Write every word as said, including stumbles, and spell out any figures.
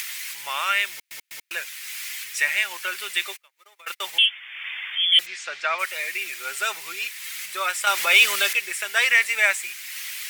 मां जंहिं होटल जो जेको कमरो वरितो हो जी सजावट अहिड़ी गज़ब हुई जो असां ॿई हुनखे ॾिसंदा ई रहिजी वियासीं।